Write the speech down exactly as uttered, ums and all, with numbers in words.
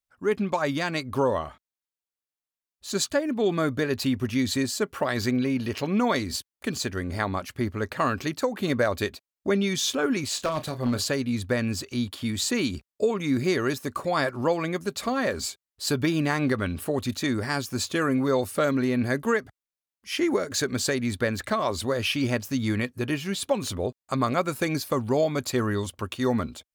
Written by Yannick Groer. Sustainable mobility produces surprisingly little noise, considering how much people are currently talking about it. When you slowly start up a Mercedes-Benz E Q C, all you hear is the quiet rolling of the tyres. Sabine Angerman, forty-two, has the steering wheel firmly in her grip. She works at Mercedes-Benz Cars, where she heads the unit that is responsible, among other things, for raw materials procurement.